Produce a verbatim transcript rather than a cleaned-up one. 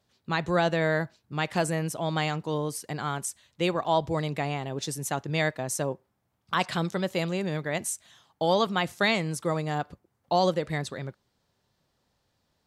My brother, my cousins, all my uncles and aunts, they were all born in Guyana, which is in South America. So I come from a family of immigrants. All of my friends growing up, all of their parents were immigrants.